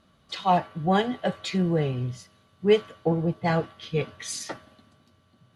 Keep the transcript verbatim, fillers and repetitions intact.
Taught one of two ways: with or without kicks.